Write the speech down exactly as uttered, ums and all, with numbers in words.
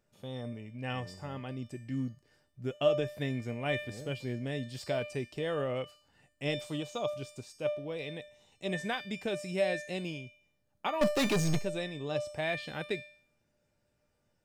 family. Now it's time I need to do the other things in life, especially yeah. as man, you just gotta take care of, and for yourself, just to step away. And and it's not because he has any. I don't think it's because of any less passion. I think